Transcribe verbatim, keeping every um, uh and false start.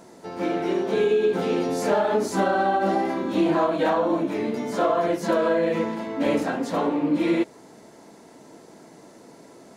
別了依然相信，以後有緣再聚，未曾重遇。